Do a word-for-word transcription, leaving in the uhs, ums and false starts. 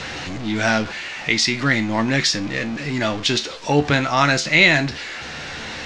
You have A C Green, Norm Nixon, and, you know, just open, honest, and